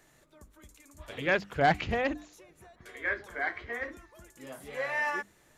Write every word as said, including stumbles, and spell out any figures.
Are you guys crackheads? Are you guys crackheads? Yeah. Yeah.